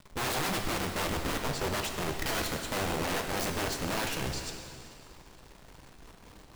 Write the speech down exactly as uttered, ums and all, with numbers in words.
There was another part of Bible that also watched the Catholics follow the Residents, the Nationalists.